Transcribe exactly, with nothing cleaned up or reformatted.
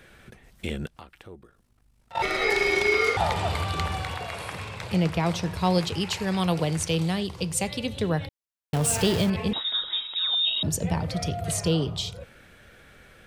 in October. In a Goucher College atrium on a Wednesday night, Executive Director Neil Staton is about to take the stage.